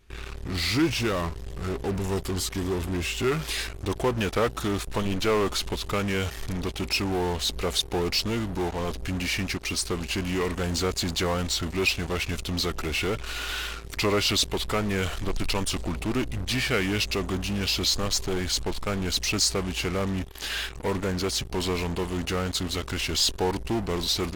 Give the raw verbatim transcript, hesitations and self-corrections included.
życia obywatelskiego w mieście. Dokładnie tak. W poniedziałek spotkanie dotyczyło spraw społecznych. Było ponad pięćdziesięciu przedstawicieli organizacji działających w Lesznie właśnie w tym zakresie. Wczorajsze spotkanie dotyczące kultury i dzisiaj jeszcze o godzinie szesnastej spotkanie z przedstawicielami organizacji pozarządowych działających w zakresie sportu. Bardzo serdecznie